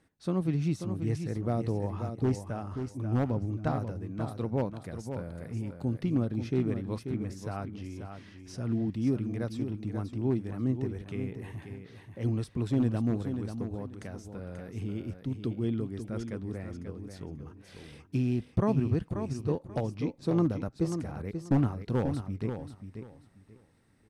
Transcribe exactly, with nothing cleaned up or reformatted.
Sono felicissimo, Sono felicissimo di essere arrivato, di essere arrivato a, questa a questa nuova puntata del nostro podcast, podcast e continuo a ricevere i vostri messaggi, messaggi, saluti. Io saluti, ringrazio io tutti ringrazio quanti voi veramente voi, perché, perché è un'esplosione d'amore questo podcast, podcast e, e tutto quello che sta scadurendo, insomma. E proprio per questo oggi sono andato a pescare un altro ospite.